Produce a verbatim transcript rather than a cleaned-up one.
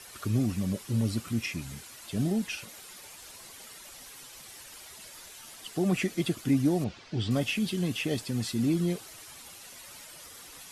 к нужному умозаключению, тем лучше. С помощью этих приемов у значительной части населения